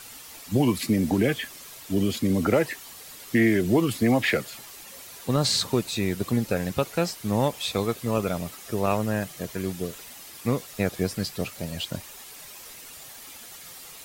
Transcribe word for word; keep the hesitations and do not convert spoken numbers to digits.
будут с ним гулять, будут с ним играть и будут с ним общаться. У нас хоть и документальный подкаст, но все как в мелодрамах. Главное — это любовь. Ну, и ответственность тоже, конечно.